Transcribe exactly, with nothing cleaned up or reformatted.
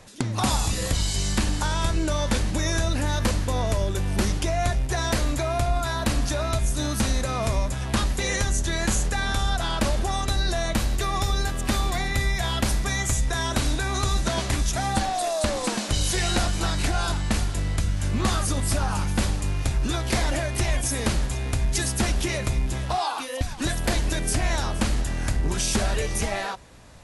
I know that we'll have a ball if we get down and go out and just lose it all. I feel stressed out, I don't wanna let go. Let's go way out, spaced out and lose all control. Fill up my cup, Mazel tov. Look at her dancing, just take it off. Let's paint the town, we'll shut it down.